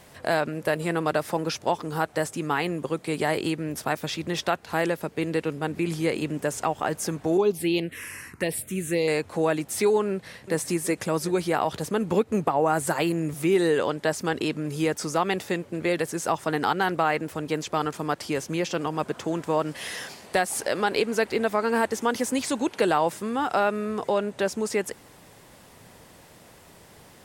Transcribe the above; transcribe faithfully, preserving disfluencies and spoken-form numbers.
ähm, dann hier nochmal davon gesprochen hat, dass die Mainbrücke ja eben zwei verschiedene Stadtteile verbindet und man will hier eben das auch als Symbol sehen, dass diese Koalition, dass diese Klausur hier auch, dass man Brückenbauer sein will und dass man eben hier zusammenfinden will. Das ist auch von den anderen beiden, von Jens Spahn und von Matthias Mierstedt nochmal betont worden, dass man eben sagt, in der Vergangenheit ist manches nicht so gut gelaufen ähm, und das muss jetzt